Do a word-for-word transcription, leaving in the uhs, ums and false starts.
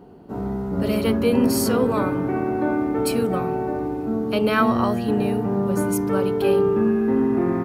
But it had been so long, too long, and now all he knew was this bloody game.